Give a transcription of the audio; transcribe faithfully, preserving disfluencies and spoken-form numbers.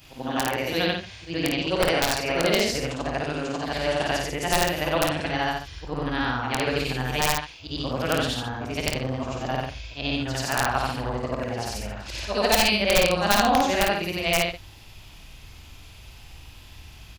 como la radiación y el enemigo de los rastreadores, de los contagiadores de las estrechas, de una enfermedad con una mayor vigilancia y control. Es una noticia que podemos consultar en nuestra página web de Correo de la Sierra. Lo que también te contamos era que